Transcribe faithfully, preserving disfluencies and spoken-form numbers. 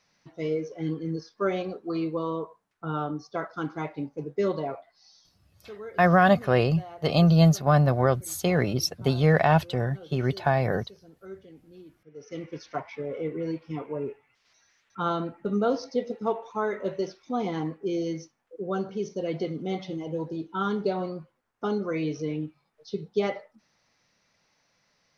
phase, and in the spring we will um, start contracting for the build-out. So ironically, the Indians won the World Series the year after he retired. This is an urgent need for this infrastructure. It really can't wait. Um, the most difficult part of this plan is one piece that I didn't mention, and it will be ongoing fundraising to get